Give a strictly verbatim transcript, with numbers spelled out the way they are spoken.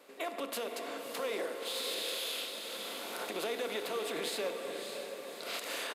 impotent prayers. It was A W Tozer who said,